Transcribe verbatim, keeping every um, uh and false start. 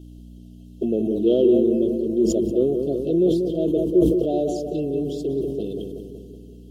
Uma mulher em uma camisa branca é mostrada por trás em um cemitério.